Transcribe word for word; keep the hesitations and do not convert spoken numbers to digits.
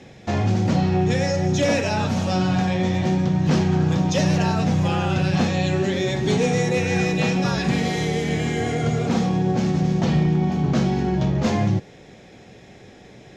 In Jedi fire, Jedi fire repeating in my